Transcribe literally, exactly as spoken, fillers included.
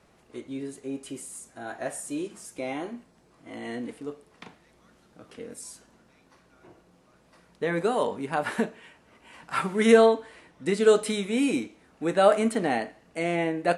It uses A T S C scan, and if you look, okay, let's, there we go. You have a real digital T V without internet, and that